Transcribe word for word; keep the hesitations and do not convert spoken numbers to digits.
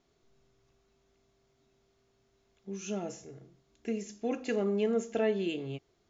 ужасно ты испортила мне настроение